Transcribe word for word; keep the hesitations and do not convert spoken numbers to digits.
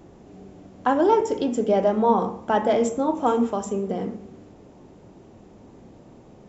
I would like to eat together more but there is no point forcing them